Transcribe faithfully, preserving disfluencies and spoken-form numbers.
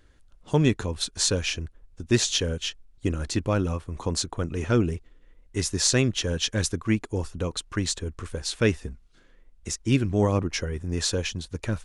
Homyakov's assertion that this church, united by love and consequently holy, is the same church as the Greek Orthodox priesthood profess faith in, is even more arbitrary than the assertions of the Catholics.